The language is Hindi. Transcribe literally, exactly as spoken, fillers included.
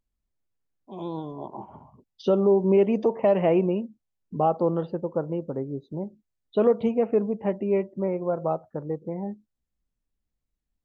हम्म, चलो मेरी तो खैर है ही नहीं। बात ओनर से तो करनी ही पड़ेगी इसमें। चलो ठीक है, फिर भी थर्टी एट में एक बार बात कर लेते हैं।